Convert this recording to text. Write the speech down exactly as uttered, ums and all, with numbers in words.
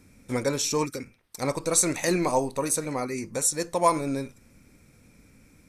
في مجال الشغل كان، انا كنت راسم حلم او طريق سلم عليه، بس لقيت طبعا ان